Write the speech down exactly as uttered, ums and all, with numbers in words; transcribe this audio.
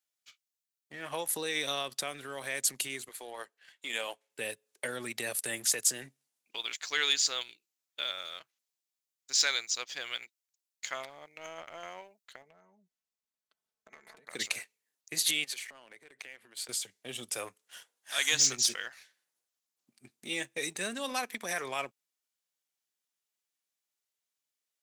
Yeah, hopefully, uh, Tanjiro had some kids before, you know, that early death thing sets in. Well, there's clearly some uh, descendants of him and Kanao. Kanao. I don't know. How to say. His genes are strong. They could have came from his sister. I should tell him. I guess that's fair. Yeah, I know a lot of people had a lot of